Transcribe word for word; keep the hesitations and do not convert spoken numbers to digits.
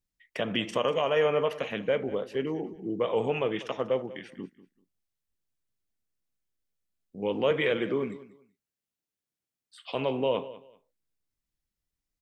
كان بيتفرجوا عليا وانا بفتح الباب وبقفله، وبقوا هم بيفتحوا الباب وبيقفلوه. والله بيقلدوني. سبحان الله.